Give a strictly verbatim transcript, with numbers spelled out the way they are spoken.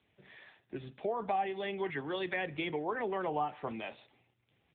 This is poor body language, a really bad game, but we're going to learn a lot from this.